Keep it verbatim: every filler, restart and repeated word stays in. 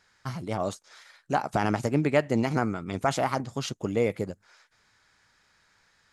هحليها اصلا. لا، فاحنا محتاجين بجد ان احنا ما ما ينفعش اي حد يخش الكليه كده.